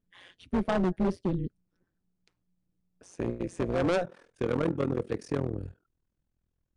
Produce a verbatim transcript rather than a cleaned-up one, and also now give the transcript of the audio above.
je peux faire de plus que lui. C'est vraiment, c'est vraiment une bonne réflexion.